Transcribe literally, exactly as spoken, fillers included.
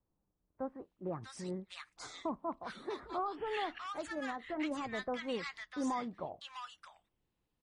都是两只，哦，真的，而且呢，更厉害的都是一猫一狗，一猫一狗。